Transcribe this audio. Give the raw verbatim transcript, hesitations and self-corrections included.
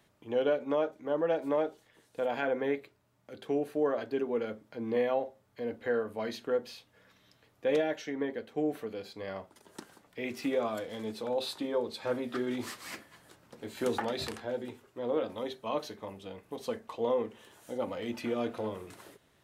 You know that nut? Remember that nut that I had to make a tool for? I did it with a, a nail and a pair of vice grips. They actually make a tool for this now, A T I, and it's all steel. It's heavy duty. It feels nice and heavy. Man, look at that nice box it comes in. Looks like cologne. I got my A T I cologne.